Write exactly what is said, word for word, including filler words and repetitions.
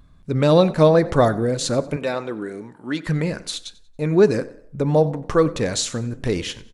The melancholy progress up and down the room recommenced, and with it the mumbled protests from the patient.